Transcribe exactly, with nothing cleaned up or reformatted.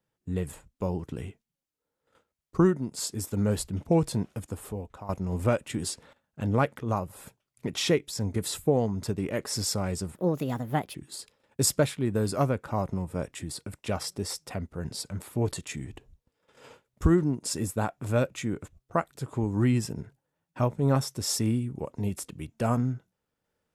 live boldly. Prudence is the most important of the four cardinal virtues, and like love, it shapes and gives form to the exercise of all the other virtues, especially those other cardinal virtues of justice, temperance, and fortitude. Prudence is that virtue of practical reason, helping us to see what needs to be done,